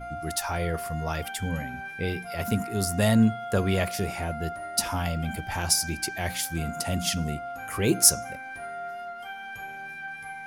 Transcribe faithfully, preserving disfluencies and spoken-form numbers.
retire from live touring. It, I think it was then that we actually had the time and capacity to actually intentionally create something.